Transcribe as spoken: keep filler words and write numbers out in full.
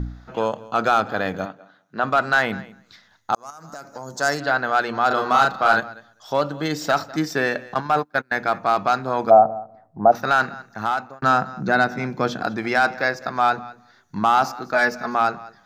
को आगाह करेगा। नंबर नाइन, आवाम तक पहुंचाई जाने वाली मालूमात पर खुद भी सख्ती से अमल करने का पाबंद होगा। मसलन हाथ धोना, जरासीम कुश अद्वियात का इस्तेमाल, मास्क का इस्तेमाल,